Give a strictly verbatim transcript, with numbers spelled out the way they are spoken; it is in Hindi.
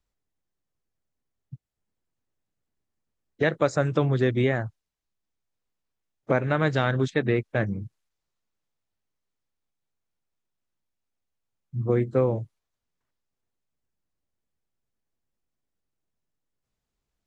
यार पसंद तो मुझे भी है, पर ना मैं जानबूझ के देखता नहीं। वही तो।